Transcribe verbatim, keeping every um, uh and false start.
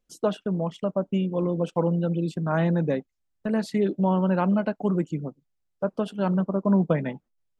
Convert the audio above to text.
তো আসলে মশলাপাতি বলো বা সরঞ্জাম যদি সে না এনে দেয়, তাহলে আর সে ম- মানে রান্নাটা করবে কিভাবে? তার তো আসলে রান্না করার কোনো উপায় নাই।